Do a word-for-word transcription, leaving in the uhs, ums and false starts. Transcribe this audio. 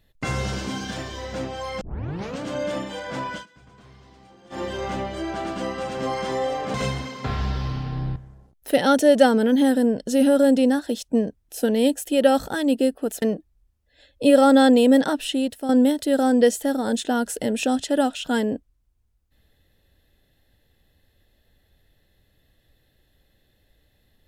Verehrte Damen und Herren, Sie hören die Nachrichten. Zunächst jedoch einige Kurzmeldungen. Iraner nehmen Abschied von Märtyrern des Terroranschlags im Schah-Cheragh-Schrein.